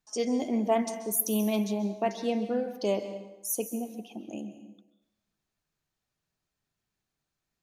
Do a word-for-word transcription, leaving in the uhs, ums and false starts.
didn't invent the steam engine, but he improved it significantly.